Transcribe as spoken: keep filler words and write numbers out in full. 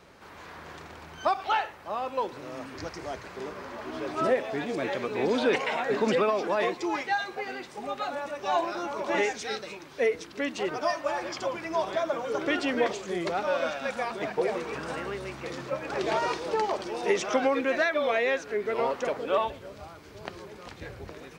Hard look. Uh, let it like a little. Nee, weet je, mensen hebben bozen. Ik kom eens wel al waar. It's, it's pigeon. Pigeon must be that. It's come under them wires and gone on top of them.